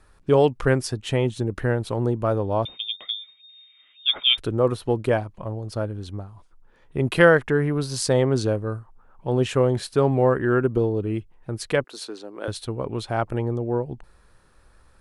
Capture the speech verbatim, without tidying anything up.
The old prince had changed in appearance only by the loss of a noticeable gap on one side of his mouth. In character, he was the same as ever, only showing still more irritability and skepticism as to what was happening in the world.